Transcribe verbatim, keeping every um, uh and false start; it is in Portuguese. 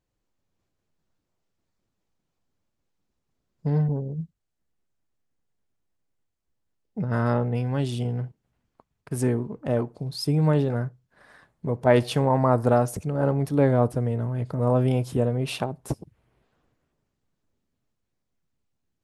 Uhum. Ah, eu nem imagino. Quer dizer, eu, é, eu consigo imaginar. Meu pai tinha uma madrasta que não era muito legal também, não. Aí quando ela vinha aqui era meio chato.